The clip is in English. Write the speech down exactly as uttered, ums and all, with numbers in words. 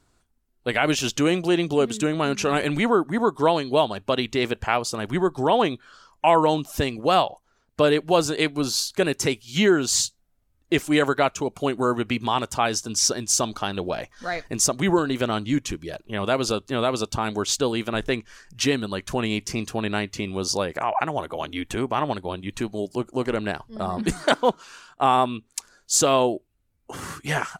Like, I was just doing Bleeding Blue. I was doing my own show. And we were we were growing well. My buddy David Powis and I, we were growing our own thing well. But it wasn't. It was going to take years if we ever got to a point where it would be monetized in in some kind of way. Right. And some we weren't even on YouTube yet. You know, that was a you know that was a time where still even I think Jim in like twenty eighteen, twenty nineteen was like, oh, I don't want to go on YouTube. I don't want to go on YouTube. Well, look look at him now. Mm-hmm. Um, you know? um, so. Yeah,